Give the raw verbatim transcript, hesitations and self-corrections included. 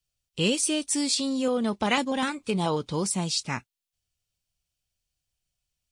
衛星通信用のパラボラアンテナを搭載した。